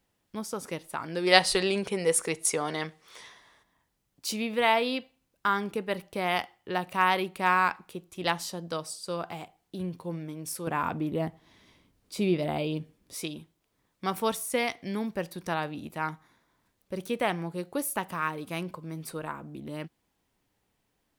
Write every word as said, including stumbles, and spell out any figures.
Non sto scherzando, vi lascio il link in descrizione. Ci vivrei anche perché la carica che ti lascia addosso è incommensurabile. Ci vivrei, sì, ma forse non per tutta la vita, perché temo che questa carica incommensurabile